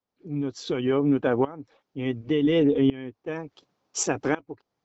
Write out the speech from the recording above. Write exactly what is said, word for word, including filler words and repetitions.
ou notre soya ou notre avoine, il y a un délai, il y a un temps qui ça prend pour